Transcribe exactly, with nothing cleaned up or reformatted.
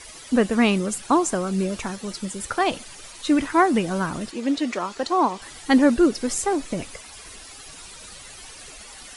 But the rain was also a mere trifle to Missus Clay. She would hardly allow it even to drop at all, and her boots were so thick.